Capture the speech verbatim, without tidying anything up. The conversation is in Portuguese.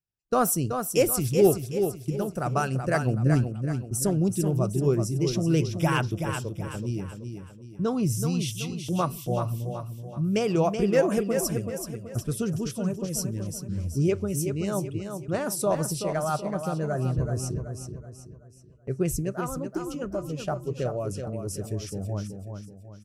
Então, assim, então, assim esses loucos que dão trabalho, entregam muito, são muito inovadores e deixam um legado para a sua companhia, não existe uma forma melhor. Primeiro, reconhecimento. As pessoas buscam reconhecimento. E reconhecimento não é só você chegar lá, toma aqui uma medalhinha para você. Reconhecimento, ah, não tem dinheiro para fechar a apoteose como você fechou, Rony.